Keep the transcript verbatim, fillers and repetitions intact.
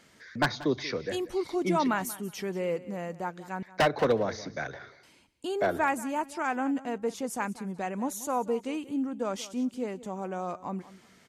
مسدود شده. این پول کجا این مسدود شده دقیقاً؟ در کرواسی. بله. این بله. وضعیت رو الان به چه سمتی میبره؟ ما سابقه این رو داشتیم که تا حالا آمریکا